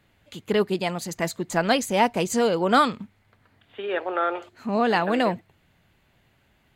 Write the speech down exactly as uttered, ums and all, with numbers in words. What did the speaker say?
que creo que ya nos está escuchando. Aizea, kaixo, egunon. Sí, egunon. Hola, bueno,